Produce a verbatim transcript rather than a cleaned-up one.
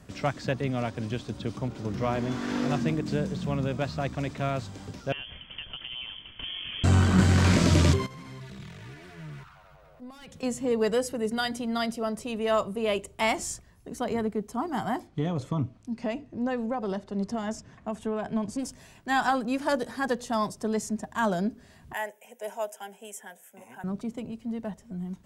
The track setting, or I can adjust it to comfortable driving, and I think it's, a, it's one of the best iconic cars. Mike is here with us with his nineteen ninety-one T V R V eight S. Looks like you had a good time out there. Yeah, it was fun. Okay, no rubber left on your tyres after all that nonsense. Now, Alan, you've had, had a chance to listen to Alan and the hard time he's had from the panel. Do you think you can do better than him?